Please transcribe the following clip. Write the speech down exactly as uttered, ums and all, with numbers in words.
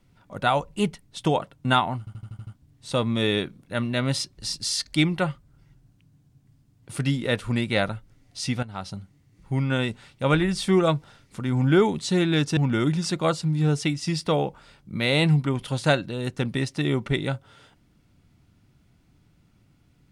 Og der er jo et stort navn, som øh, nærmest skimter, fordi at hun ikke er der. Sifan Hassan. Hun, øh, jeg var lidt i tvivl om, fordi hun løb til, til, hun løb ikke lige så godt, som vi havde set sidste år, men hun blev trods alt øh, den bedste europæer.